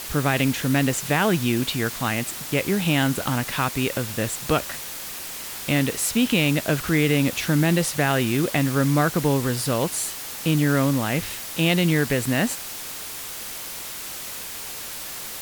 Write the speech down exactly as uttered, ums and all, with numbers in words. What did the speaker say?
providing tremendous value to your clients, get your hands on a copy of this book. And speaking of creating tremendous value and remarkable results in your own life and in your business,